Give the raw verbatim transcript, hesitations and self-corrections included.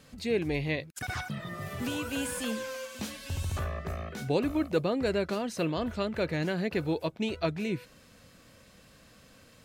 Jail में है। BBC. Bollywood दबंग अदाकार सलमान खान का कहना है कि वो अपनी अगली